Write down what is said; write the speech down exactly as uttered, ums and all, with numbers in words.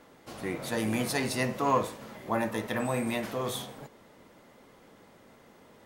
Sí, seis mil seiscientos cuarenta y tres movimientos